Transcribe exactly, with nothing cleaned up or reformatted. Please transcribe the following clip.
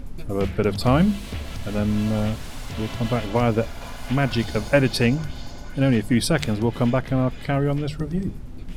have a bit of time, and then uh, we'll come back via the magic of editing. In only a few seconds, we'll come back and I'll carry on this review.